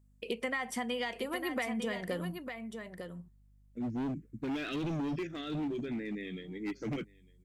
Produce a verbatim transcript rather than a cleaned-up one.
इतना अच्छा नहीं गाती हूँ कि बैंड ज्वाइन करूँ कि बैंड ज्वाइन करूँ वो तो मैं अगर तुम बोलती हाँ तुम बोलते नहीं नहीं नहीं नहीं ये सब